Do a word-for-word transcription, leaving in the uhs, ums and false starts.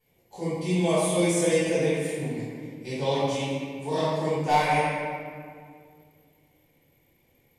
Continuo a solita riga del fiume ed oggi vorrò raccontare